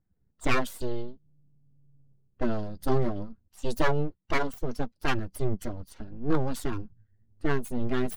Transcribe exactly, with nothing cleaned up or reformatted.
礁溪的中游，其中高速就占了近九成。那我想这样子应该是